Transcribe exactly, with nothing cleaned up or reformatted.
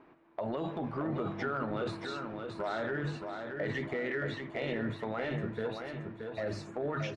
A local group of journalists, journalists writers, writers, educators, educators, and philanthropists has forged